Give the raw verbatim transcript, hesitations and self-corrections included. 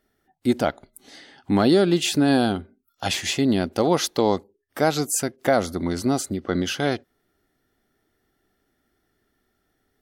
Итак, мое личное ощущение от того, что, кажется, каждому из нас не помешает